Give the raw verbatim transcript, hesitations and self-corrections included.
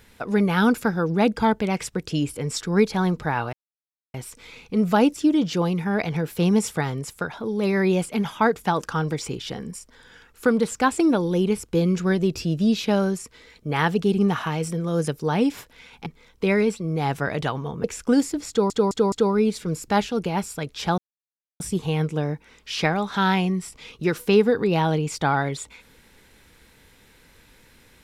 renowned for her red carpet expertise and storytelling prowess, invites you to join her and her famous friends for hilarious and heartfelt conversations. From discussing the latest binge-worthy T V shows, navigating the highs and lows of life, and there is never a dull moment. Exclusive sto- sto- sto- stories from special guests like Chelsea Handler, Cheryl Hines, your favorite reality stars,